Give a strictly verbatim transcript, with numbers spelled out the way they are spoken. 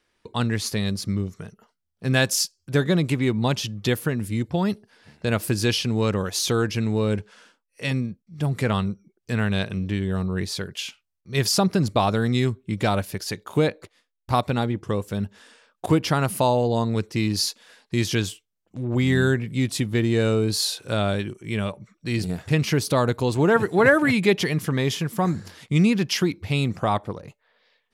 understands movement. And that's, they're going to give you a much different viewpoint than a physician would or a surgeon would. And don't get on internet and do your own research. If something's bothering you, you got to fix it quick. Pop an ibuprofen. Quit trying to follow along with these, these just weird YouTube videos, uh, you know, these yeah. Pinterest articles, whatever, whatever you get your information from, you need to treat pain properly.